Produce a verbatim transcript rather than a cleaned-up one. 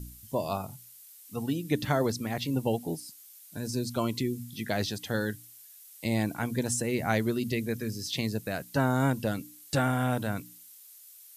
uh, the lead guitar was matching the vocals as it was going to, as you guys just heard. And I'm going to say I really dig that there's this change up that dun, dun, dun, dun.